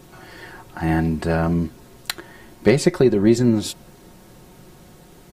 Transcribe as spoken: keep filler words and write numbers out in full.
And um, basically the reasons